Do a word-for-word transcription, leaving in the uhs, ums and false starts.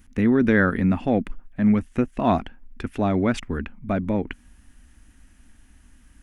They were there in the hope and with the thought to fly westward by boat.